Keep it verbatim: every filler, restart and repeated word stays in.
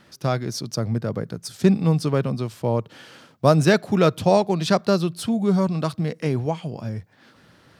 Tage ist, sozusagen Mitarbeiter zu finden und so weiter und so fort. War ein sehr cooler Talk und ich habe da so zugehört und dachte mir, ey, wow, ey.